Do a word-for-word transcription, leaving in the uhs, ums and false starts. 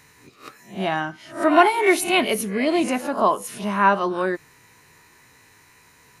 Yeah. From what I understand, it's really difficult to have a lawyer